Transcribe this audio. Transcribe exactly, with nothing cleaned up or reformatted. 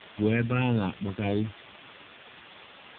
bụ ebe a na-akpọkarị